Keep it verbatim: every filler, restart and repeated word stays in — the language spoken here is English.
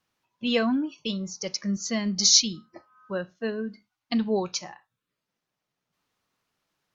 The only things that concerned the sheep were food and water.